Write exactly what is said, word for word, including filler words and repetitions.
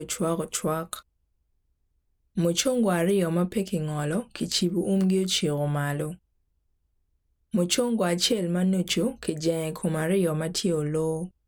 ocwak ocwak. Mucungwa aryo ma pe kingolo kicibo umgi ociko malo. Mucungwa acel ma nucu kijenge i kom aryo ma tye olo.